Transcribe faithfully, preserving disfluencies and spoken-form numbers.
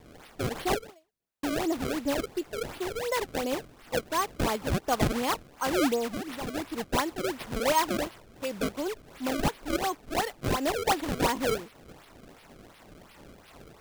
किती सुंदरपणे एका ताज्या तवरण्या आणि मोहक जागेत रूपांतरित झाले आहे हे बघून मला खरोखर आनंद झाला आहे.